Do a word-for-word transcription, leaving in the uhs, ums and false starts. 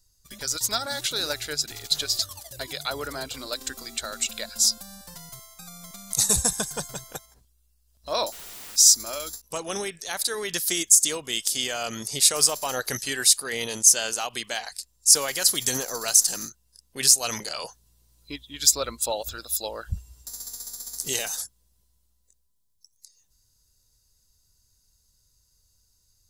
Because it's not actually electricity, it's just, I, get, I would imagine, electrically charged gas. Oh, smug. But when we, after we defeat Steelbeak, he, um, he shows up on our computer screen and says, I'll be back. So I guess we didn't arrest him. We just let him go. You, you just let him fall through the floor. Yeah.